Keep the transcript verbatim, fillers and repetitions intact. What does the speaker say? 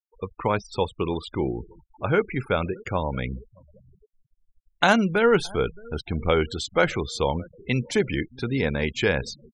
of Christ's Hospital School. I hope you found it calming. Anne Beresford has composed a special song in tribute to the N H S.